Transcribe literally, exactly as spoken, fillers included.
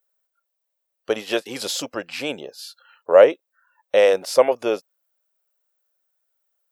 but he's just he's a super genius, right? And some of the